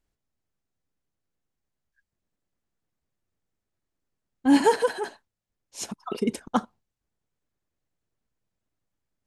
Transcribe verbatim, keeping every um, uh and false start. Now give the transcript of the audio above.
巧克力糖。